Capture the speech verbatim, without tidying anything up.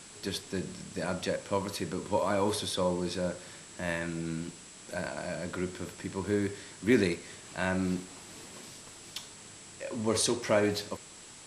just the, the abject poverty, but what I also saw was a, um, a, a group of people who really um, were so proud of